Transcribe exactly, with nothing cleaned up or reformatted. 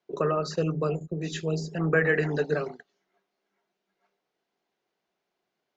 colossal bulk which was embedded in the ground.